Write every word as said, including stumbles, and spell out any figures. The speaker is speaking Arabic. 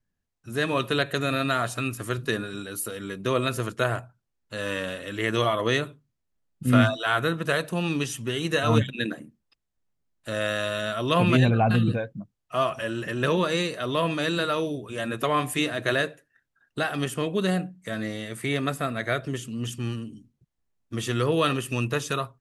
زي ما قلت لك كده ان انا عشان سافرت ال- الدول اللي انا سافرتها، آه، اللي هي دول عربيه، امم. فالعادات بتاعتهم مش بعيده قوي اه. عننا يعني. آه اللهم شبيهة الا للعادات بتاعتنا. اه ال- اللي هو ايه، اللهم الا لو يعني طبعا في اكلات لا مش موجوده هنا، يعني في مثلا اكلات مش مش م- مش اللي هو مش منتشره.